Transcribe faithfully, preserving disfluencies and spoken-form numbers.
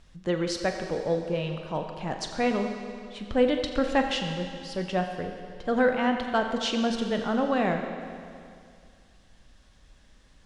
the respectable old game called Cat's Cradle, she played it to perfection with Sir Geoffrey, till her aunt thought that she must have been unaware